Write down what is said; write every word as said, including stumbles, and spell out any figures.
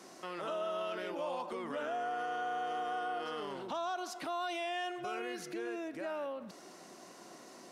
Honey, walk around. Hot as cayenne, but it's good, God.